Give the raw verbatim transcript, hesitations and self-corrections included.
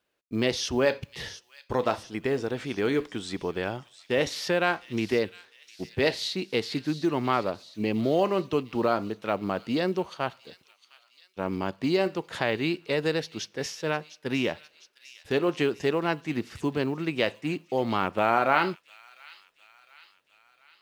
με swept πρωταθλητές ρε φίλε, όχι οποιουσδήποτε, τέσσερα μηδέν. Που πέρσι εσύ τούτη την ομάδα με μόνον τον Τουράν, με τραυματίαν τον Χάρτερ, τραυματίαν τον Καϊρή, έδερε στους τέσσερα τρία. Θέλω, και, θέλω να αντιληφθούμε όλοι γιατί ομαδάραν